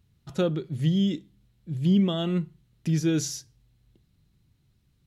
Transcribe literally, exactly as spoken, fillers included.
habe, wie, wie man dieses